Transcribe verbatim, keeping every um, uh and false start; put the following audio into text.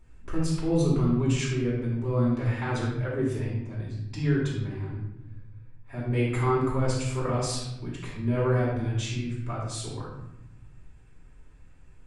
Principles upon which we have been willing to hazard everything that is dear to man have made conquest for us which can never have been achieved by the sword.